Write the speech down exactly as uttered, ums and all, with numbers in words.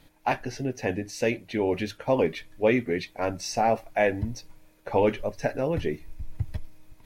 Atkinson attended Saint George's College, Weybridge and Southend College of Technology.